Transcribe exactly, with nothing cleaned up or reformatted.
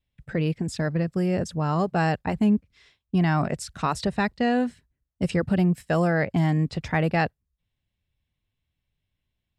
pretty conservatively as well. But I think, you know, it's cost effective if you're putting filler in to try to get